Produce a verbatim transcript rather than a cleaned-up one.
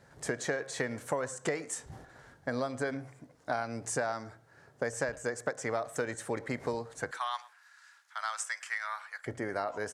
to a church in Forest Gate in London, and um, they said they're expecting about thirty to forty people to come. And I was thinking, oh, I could do without this.